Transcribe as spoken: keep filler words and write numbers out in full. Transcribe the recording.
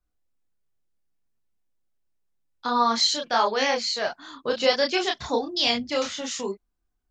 哦，是的，我也是，我觉得就是童年就是属